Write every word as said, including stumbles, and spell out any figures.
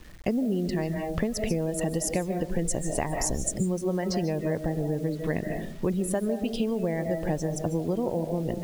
In the meantime, Prince Peerless had discovered the princess's absence and was lamenting over it by the river's brim, when he suddenly became aware of the presence of a little old woman,